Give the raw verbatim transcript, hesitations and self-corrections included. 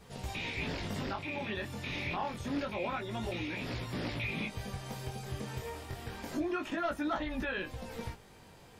나쁜 놈이네. 아우 지 혼자서 어랑 이만 먹었네. 공격해라 슬라임들.